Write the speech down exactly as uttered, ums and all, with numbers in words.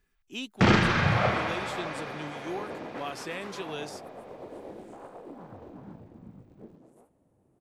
equal to the populations of New York, Los Angeles,